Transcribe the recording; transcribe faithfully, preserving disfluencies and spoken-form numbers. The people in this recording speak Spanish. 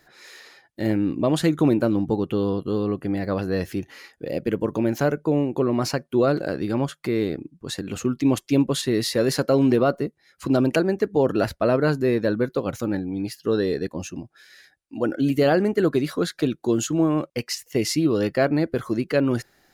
Eh, vamos a ir comentando un poco todo, todo lo que me acabas de decir, eh, pero por comenzar con, con lo más actual, eh, digamos que pues en los últimos tiempos se, se ha desatado un debate, fundamentalmente por las palabras de, de Alberto Garzón, el ministro de, de Consumo. Bueno, literalmente lo que dijo es que el consumo excesivo de carne perjudica nuestra